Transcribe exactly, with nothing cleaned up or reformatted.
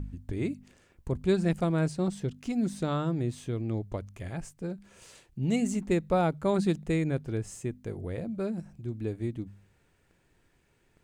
Pour plus d'informations sur qui nous sommes et sur nos podcasts, n'hésitez pas à consulter notre site web w w w point